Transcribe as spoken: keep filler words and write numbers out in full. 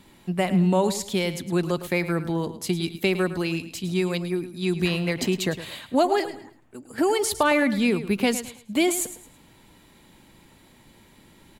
that most kids would look favorable to you, favorably to you and you you being their teacher. What would, who inspired you? Because this